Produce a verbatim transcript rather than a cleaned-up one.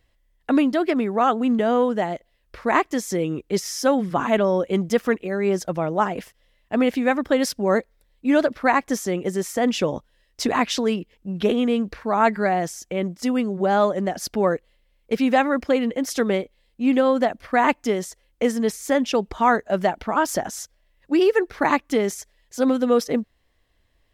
I mean, don't get me wrong. We know that practicing is so vital in different areas of our life. I mean, if you've ever played a sport, you know that practicing is essential to actually gaining progress and doing well in that sport. If you've ever played an instrument, you know that practice is an essential part of that process. We even practice some of the most important